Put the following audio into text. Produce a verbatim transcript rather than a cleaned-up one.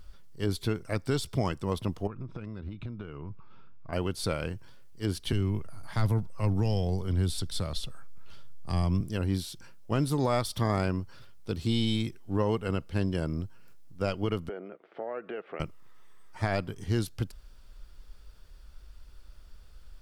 is to, at this point, the most important thing that he can do, I would say, is to have a, a role in his successor. Um, you know, he's, when's the last time that he wrote an opinion that would have been far different had his